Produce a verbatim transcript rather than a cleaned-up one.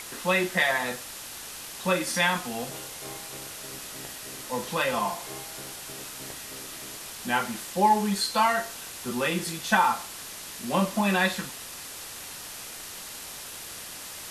play pad, play sample, or play all. Now before we start the lazy chop, one point I should